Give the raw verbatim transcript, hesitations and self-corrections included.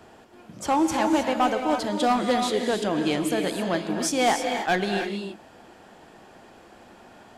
从彩绘背包的过程中，认识各种颜色的英文读写，而例